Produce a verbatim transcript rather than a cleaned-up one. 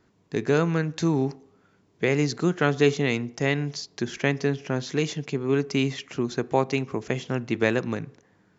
The government too values good translation and intends to strengthen translation capabilities through supporting professional development